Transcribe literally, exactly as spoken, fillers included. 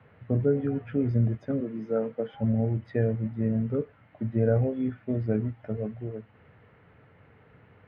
ibikorwa by'ubucuruzi ndetse ngo bizafasha mu bukerarugendo kugera aho bifuza bitabagoye